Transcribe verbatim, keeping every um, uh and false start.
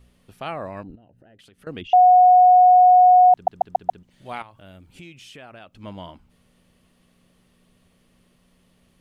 The firearm, no, actually from a wow. Um, huge shout out to my mom.